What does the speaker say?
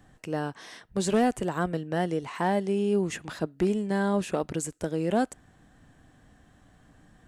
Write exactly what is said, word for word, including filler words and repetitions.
لمجريات العام المالي الحالي وشو مخبي لنا وشو أبرز التغيرات.